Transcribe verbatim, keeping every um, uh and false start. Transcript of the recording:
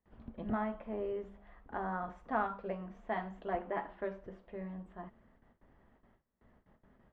in my case, uh, startling sense, like that first experience I